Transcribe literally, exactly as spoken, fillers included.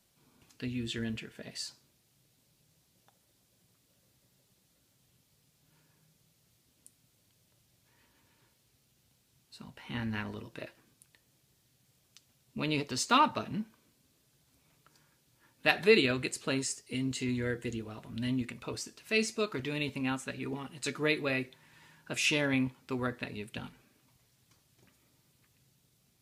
the user interface. So I'll pan that a little bit. When you hit the stop button, that video gets placed into your video album. Then you can post it to Facebook or do anything else that you want. It's a great way of sharing the work that you've done.